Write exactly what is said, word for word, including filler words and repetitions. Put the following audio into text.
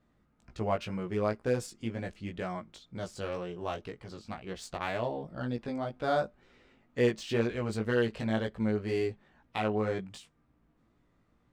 to watch a movie like this, even if you don't necessarily like it because it's not your style or anything like that. It's just, it was a very kinetic movie. I would